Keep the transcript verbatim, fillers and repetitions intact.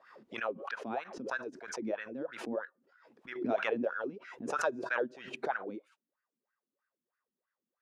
you know, defined. Sometimes it's good to get in there before we uh, get in there early, and sometimes it's better to kind of wait